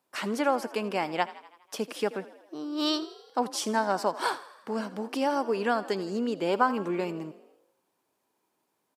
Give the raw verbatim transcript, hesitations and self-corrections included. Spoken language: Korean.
간지러워서 깬 게 아니라 제 귀 옆을 이 하고 지나가서 뭐야 모기야 하고 일어났더니 이미 내 방에 물려있는